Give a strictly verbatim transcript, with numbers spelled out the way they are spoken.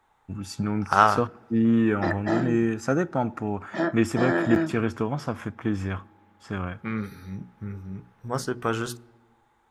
Ou sinon une petite Ah. sortie en randonnée, ça dépend pour mais c'est vrai que les petits restaurants, ça fait plaisir, c'est vrai. Mhm, mhm. Moi, c'est pas juste